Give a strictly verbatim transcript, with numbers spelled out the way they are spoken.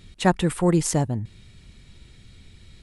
Chapter forty-seven.